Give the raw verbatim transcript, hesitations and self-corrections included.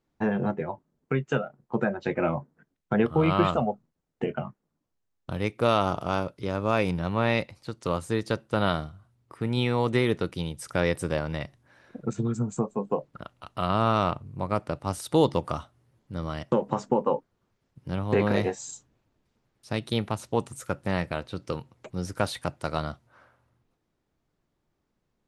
えー、待てよ。これ言っちゃだ答えになっちゃうけど、まあ、旅行行く人あもってるかな。あ、あれか。あ、やばい。名前、ちょっと忘れちゃったな。国を出るときに使うやつだよね。そうそうそうそうそう。ああー、わかった。パスポートか。名前。そう、パスポート。なるほ正どね。解です。最近パスポート使ってないからちょっと難しかったかな。